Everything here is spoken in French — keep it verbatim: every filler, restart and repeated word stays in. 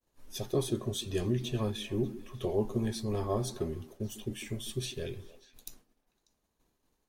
Certains se considèrent multiraciaux tout en reconnaissant la race comme une construction sociale.